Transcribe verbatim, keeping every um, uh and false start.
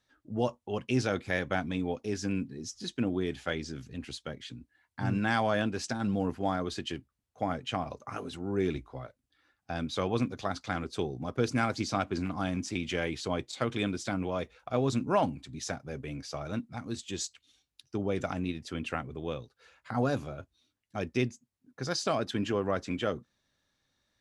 what what is okay about me, what isn't. It's just been a weird phase of introspection. And mm. now I understand more of why I was such a quiet child. I was really quiet. Um, so I wasn't the class clown at all. My personality type is an I N T J, so I totally understand why I wasn't wrong to be sat there being silent. That was just the way that I needed to interact with the world. However, I did, because I started to enjoy writing jokes.